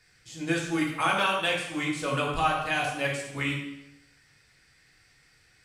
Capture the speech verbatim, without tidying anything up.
This week, I'm out next week, so no podcast next week.